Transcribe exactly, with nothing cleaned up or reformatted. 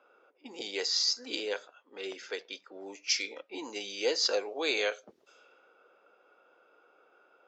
Ini-as sliɣ, ma ifak-ik wučči, ini-as ṛwiɣ.